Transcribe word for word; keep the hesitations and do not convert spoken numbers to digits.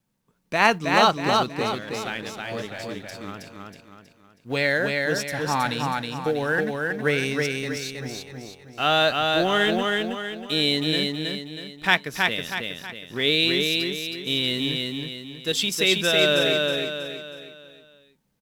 Bad luck is what they are assigned according to Tahani. Where, Where was Tahani born, born raised, raised in school? Uh, uh, born, born in, in Pakistan. Pakistan. Raised, raised in, in... Does she say the...